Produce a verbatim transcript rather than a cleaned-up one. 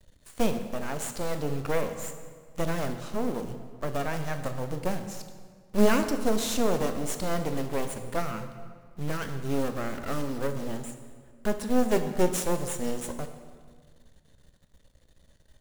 think that I stand in grace, that I am holy, or that I have the Holy Ghost. We ought to feel sure that we stand in the grace of God, not in view of our own worthiness, but through the good services of